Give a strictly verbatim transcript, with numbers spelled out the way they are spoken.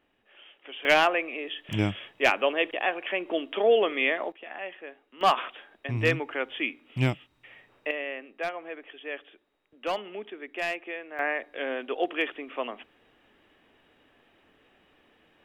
verschraling is, ja. ja, dan heb je eigenlijk geen controle meer op je eigen macht en mm-hmm. democratie. Ja. En daarom heb ik gezegd, dan moeten we kijken naar uh, de oprichting van een